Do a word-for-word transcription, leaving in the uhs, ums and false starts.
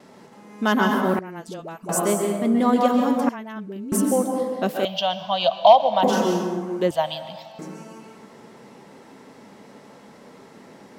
من هم فوراً از جا برخاسته و ناگهان تنم به میز خورد و فنجان‌های آب و مشروب به زمین ریخت.